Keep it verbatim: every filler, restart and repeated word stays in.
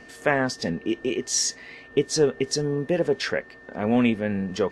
fast, and it, it's it's a it's a bit of a trick. I won't even joke